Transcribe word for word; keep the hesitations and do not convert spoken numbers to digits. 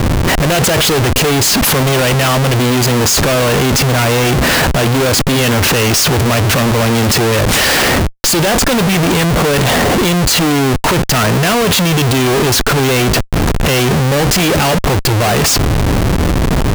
And that's actually the case for me right now. I'm going to be using the Scarlett eighteen i eight uh, U S B interface with microphone going into it. So that's going to be the input into QuickTime. Now what you need to do is create a multi-output device.